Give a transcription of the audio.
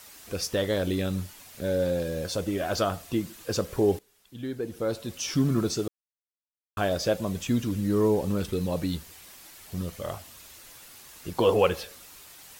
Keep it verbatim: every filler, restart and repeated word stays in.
der stacker jeg Leon. Øh, så det er altså, det, altså på, i løbet af de første tyve minutter tid, har jeg sat mig med tyve tusind euro, og nu har jeg slået mig op i et hundrede og fyrre. Det er gået hurtigt.